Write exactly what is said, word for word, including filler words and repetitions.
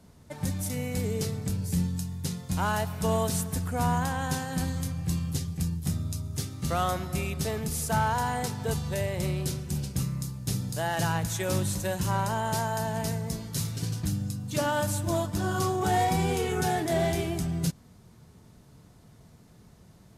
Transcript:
The tears I forced to cry from deep inside the pain that I chose to hide. Just walk away, Renee.